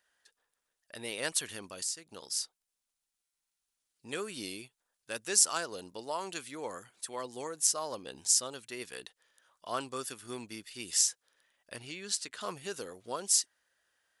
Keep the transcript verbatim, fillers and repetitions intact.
And they answered him by signals. Know ye that this island belonged of yore to our Lord Solomon, son of David, on both of whom be peace. And he used to come hither once